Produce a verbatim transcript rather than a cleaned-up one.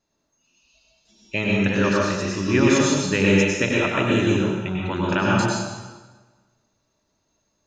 Entre los estudiosos de este apellido encontramos